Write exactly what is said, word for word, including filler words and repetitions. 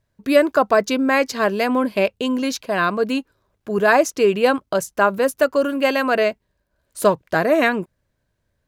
European कपाची match हारले म्हूण हे English खेळांमदीं पुराय स्टेडियम अस्ताव्यस्त करून गेले मरे. सोबता रे हेंक.